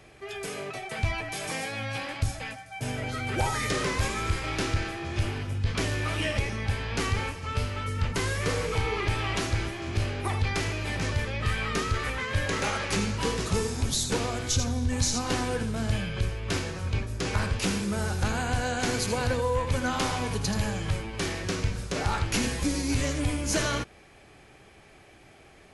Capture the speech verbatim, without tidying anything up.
Heart of mine, I keep my eyes wide open all the time. I keep the ends out.